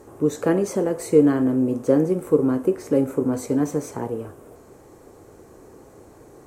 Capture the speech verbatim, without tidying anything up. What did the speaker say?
buscant i seleccionant en mitjans informàtics la informació necessària.